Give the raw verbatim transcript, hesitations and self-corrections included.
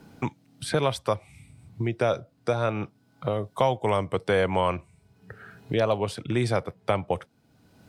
sellaista, mitä tähän kaukolämpöteemaan vielä voisi lisätä tämän